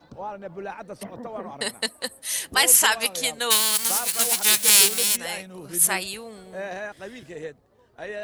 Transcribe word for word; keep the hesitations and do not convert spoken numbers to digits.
Mas sabe que no, no, no videogame, né, saiu um...